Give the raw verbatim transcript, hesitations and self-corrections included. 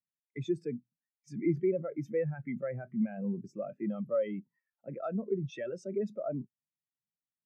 it's just a he's been a he's been a happy, very happy man all of his life. You know, I'm very I, I'm not really jealous, I guess, but I'm